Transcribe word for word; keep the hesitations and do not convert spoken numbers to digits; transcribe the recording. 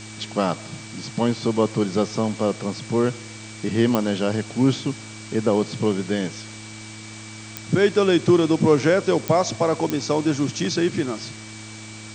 vinte e quatro. Dispõe sobre autorização para transpor e remanejar recurso e da outras providências. Feita a leitura do projeto, eu passo para a Comissão de Justiça e Finanças.